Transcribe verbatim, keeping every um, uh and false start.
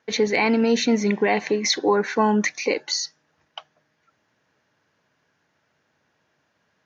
such as animations and graphics or filmed clips.